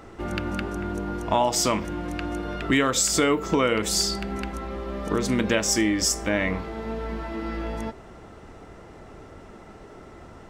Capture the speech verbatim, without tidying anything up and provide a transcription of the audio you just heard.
Awesome. We are so close. Where's Madesi's thing?